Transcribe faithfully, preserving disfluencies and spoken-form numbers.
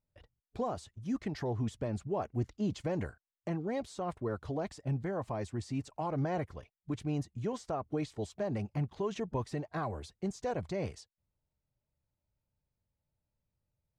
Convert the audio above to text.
Plus, you control who spends what with each vendor. And Ramp software collects and verifies receipts automatically, which means you'll stop wasteful spending and close your books in hours instead of days.